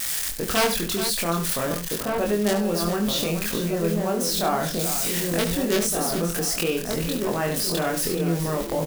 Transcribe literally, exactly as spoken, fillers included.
The clouds were too strong for it, but in them was one chink revealing one star, and through this the smoke escaped into the line of stars innumerable.